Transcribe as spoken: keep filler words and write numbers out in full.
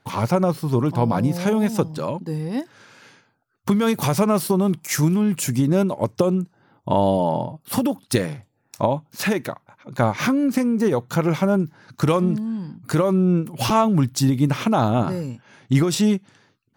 과산화수소를 더 오. 많이 사용했었죠. 네. 분명히 과산화수소는 균을 죽이는 어떤 어, 소독제, 어, 세가, 그러니까 항생제 역할을 하는 그런 음. 그런 화학 물질이긴 하나 네. 이것이